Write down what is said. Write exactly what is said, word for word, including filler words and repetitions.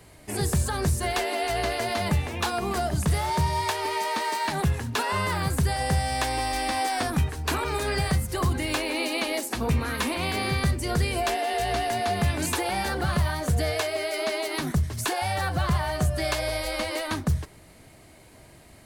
The sunset.